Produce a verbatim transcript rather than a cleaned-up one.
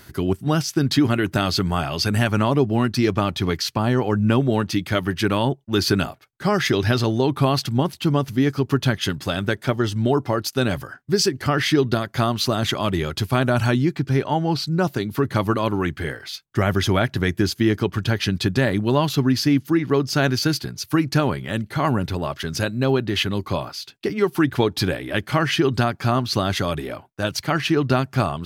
Go with less than two hundred thousand miles and have an auto warranty about to expire or no warranty coverage at all? Listen up. CarShield has a low-cost month-to-month vehicle protection plan that covers more parts than ever. Visit carshield.com slash audio to find out how you could pay almost nothing for covered auto repairs. Drivers who activate this vehicle protection today will also receive free roadside assistance, free towing, and car rental options at no additional cost. Get your free quote today at carshield.com slash audio. That's carshield.com